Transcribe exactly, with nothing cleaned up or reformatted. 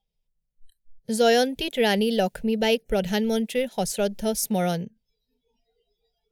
জয়ন্তীত ৰাণী লক্ষ্মীবাঈক প্ৰধানমন্ত্ৰীৰ সশ্ৰদ্ধ স্মৰণ